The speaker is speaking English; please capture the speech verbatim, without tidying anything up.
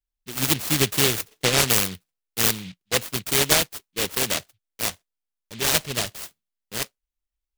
you can see the tears forming in, what's the tailback? Yeah, tailback. Yeah. On the Alphabet. Yep.